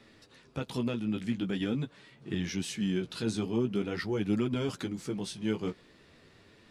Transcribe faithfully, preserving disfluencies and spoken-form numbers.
patronale de notre ville de Bayonne. Et je suis très heureux de la joie et de l'honneur que nous fait Monseigneur